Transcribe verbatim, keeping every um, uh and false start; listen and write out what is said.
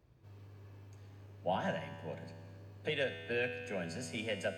Why are they important? Peter Burke joins us. He heads up